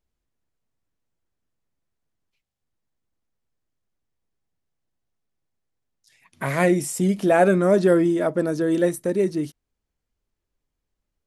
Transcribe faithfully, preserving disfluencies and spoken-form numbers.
Ay, sí, claro, no, yo vi, apenas yo vi la historia, yo dije,